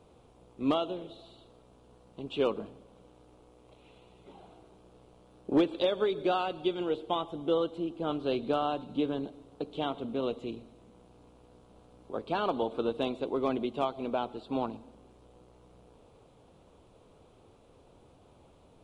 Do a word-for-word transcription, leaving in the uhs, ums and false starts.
mothers, and children. With every God-given responsibility comes a God-given accountability. We're accountable for the things that we're going to be talking about this morning.